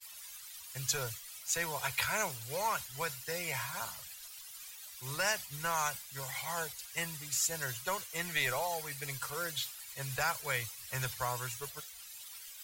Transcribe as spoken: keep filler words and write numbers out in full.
and to say, well, I kind of want what they have. Let not your heart envy sinners. Don't envy at all. We've been encouraged in that way in the Proverbs, but